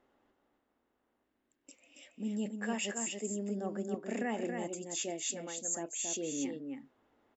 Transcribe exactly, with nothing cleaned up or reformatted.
Мне кажется, ты немного неправильно отвечаешь на мои сообщения.